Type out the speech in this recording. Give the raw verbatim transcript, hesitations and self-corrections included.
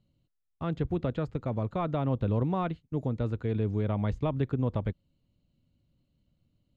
A început această cavalcadă a notelor mari, nu contează că elevul era mai slab decât nota pe